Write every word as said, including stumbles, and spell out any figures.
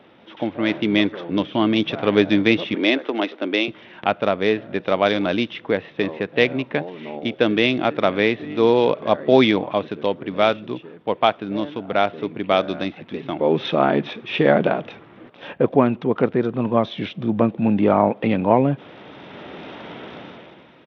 comprometimento, não somente através do investimento, mas também através de trabalho analítico e assistência técnica e também através do apoio ao setor privado por parte do nosso braço privado da instituição. Both sides share that. Quanto à carteira de negócios do Banco Mundial em Angola,